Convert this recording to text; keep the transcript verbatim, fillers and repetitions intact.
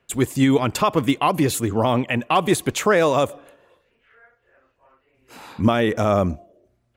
with you on top of the obviously wrong and obvious betrayal of my um,